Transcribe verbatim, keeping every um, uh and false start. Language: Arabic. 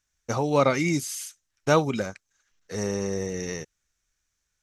هو رئيس دولة آه،